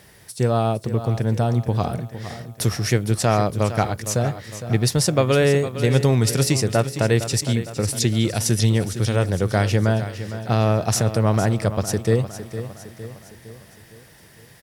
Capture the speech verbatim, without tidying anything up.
Dělá, to byl kontinentální pohár, což už je docela velká akce. Kdybychom se bavili, dejme tomu mistrovství světa, tady v českém prostředí asi zřejmě uspořádat nedokážeme, asi na to nemáme ani kapacity.